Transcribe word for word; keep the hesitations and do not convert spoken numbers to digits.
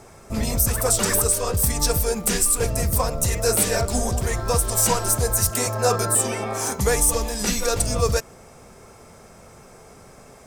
Memes, ich versteh's, das war ein Feature für einen Distrack, den fand jeder sehr gut. Rick, was du frontest, nennt sich Gegnerbezug. Mace war ne Liga drüber,